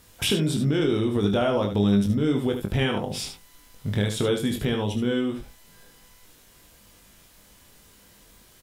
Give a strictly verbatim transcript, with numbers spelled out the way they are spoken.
Options move, or the dialog balloons move with the panels. Okay, so as these panels move,